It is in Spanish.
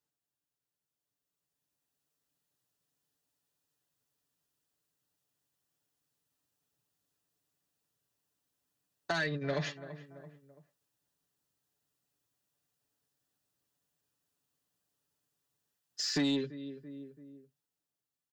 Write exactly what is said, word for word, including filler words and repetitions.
Ay, no. Sí.